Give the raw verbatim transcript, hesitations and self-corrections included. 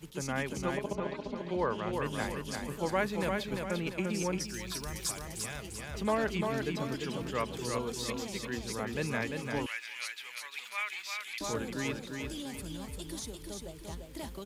The night was four around midnight, before rising up to only eighty-one degrees around five p m Tomorrow evening, the temperature will drop to below sixty degrees around midnight, before rising to a partly cloudy four degrees.